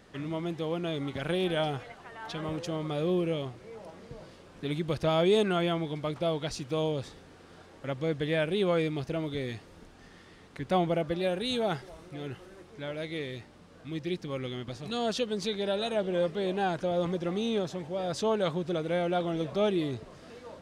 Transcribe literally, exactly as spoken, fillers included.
En un momento bueno de mi carrera, ya mucho más maduro, el equipo estaba bien, nos habíamos compactado casi todos para poder pelear arriba y demostramos que, que estamos para pelear arriba. Y bueno, la verdad que muy triste por lo que me pasó. No, yo pensé que era Lara, pero después nada, estaba a dos metros míos, son jugadas solas, justo la otra vez hablaba con el doctor y